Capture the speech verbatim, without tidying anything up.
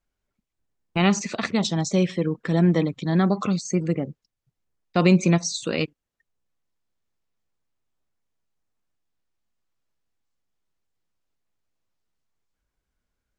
يعني انا الصيف اخري عشان اسافر والكلام ده، لكن انا بكره الصيف بجد. طب انتي نفس السؤال؟